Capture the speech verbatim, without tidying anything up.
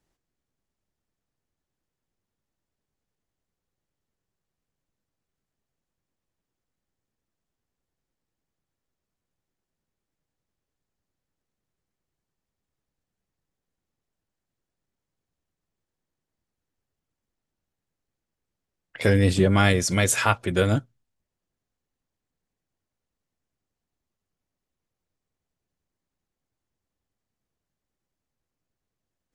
Aquela energia mais, mais rápida, né?